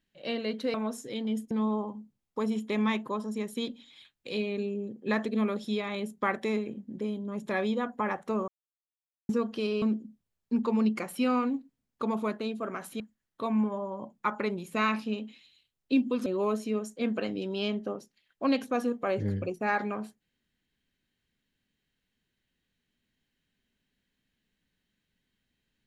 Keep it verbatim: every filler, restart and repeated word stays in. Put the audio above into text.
el hecho de, digamos, en este no, pues, sistema de cosas y así, el, la tecnología es parte de, de nuestra vida para todo. Pienso que en comunicación, como fuente de información, como aprendizaje, impulso de negocios, emprendimientos, un espacio para Mm, expresarnos.